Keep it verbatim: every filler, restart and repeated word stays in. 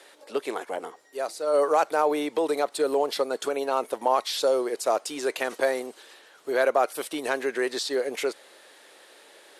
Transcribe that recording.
looking like right now? Yeah, so right now we're building up to a launch on the twenty-ninth of March. So it's our teaser campaign. We've had about fifteen hundred register your interest.